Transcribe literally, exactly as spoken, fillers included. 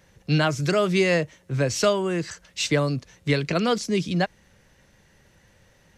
Na zdrowie wesołych świąt wielkanocnych i na